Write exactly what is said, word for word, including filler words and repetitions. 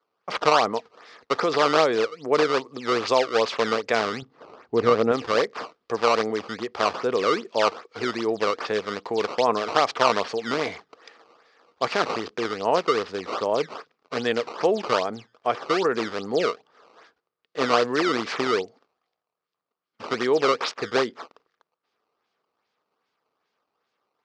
time, because I know that whatever the result was from that game would have an impact, providing we can get past Italy, of who the All Blacks have in the quarter-final. At half-time I thought, man, I can't see us beating either of these sides. And then at full-time, I thought it even more. And I really feel for the All Blacks to beat